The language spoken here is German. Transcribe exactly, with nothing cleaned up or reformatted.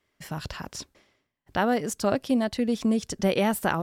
hat. Dabei ist Tolkien natürlich nicht der erste